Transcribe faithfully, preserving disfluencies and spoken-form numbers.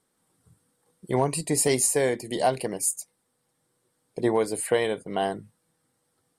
He wanted to say so to the alchemist, but he was afraid of the man.